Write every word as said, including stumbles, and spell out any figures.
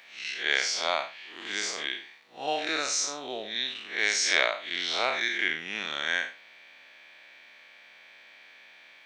essa uma operação do aumento S A já determina, né?